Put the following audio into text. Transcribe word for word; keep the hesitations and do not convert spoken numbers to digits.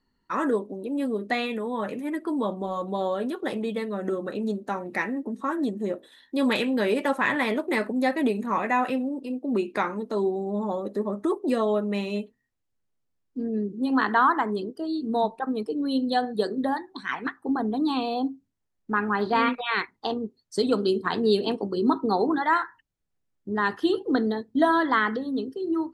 Rõ được giống như người ta nữa rồi, em thấy nó cứ mờ mờ mờ, nhất là em đi ra ngoài đường mà em nhìn toàn cảnh cũng khó nhìn thiệt. Nhưng mà em nghĩ đâu phải là lúc nào cũng do cái điện thoại đâu, em em cũng bị cận từ hồi từ hồi trước giờ rồi mà. Ừ, nhưng mà đó là những cái một trong những cái nguyên nhân dẫn đến hại mắt của mình đó nha em. Mà ngoài ra Ừ. nha, em sử dụng điện thoại nhiều em cũng bị mất ngủ nữa đó, là khiến mình lơ là đi những cái nhu